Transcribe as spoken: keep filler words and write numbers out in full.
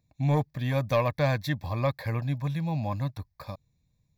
ମୋ' ପ୍ରିୟ ଦଳଟା ଆଜି ଭଲ ଖେଳୁନି ବୋଲି ମୋ' ମନ ଦୁଃଖ ।